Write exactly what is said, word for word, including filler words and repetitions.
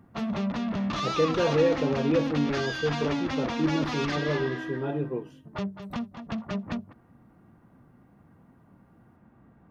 Aquest darrer acabaria fundant el seu propi Partit Nacional Revolucionari Rus.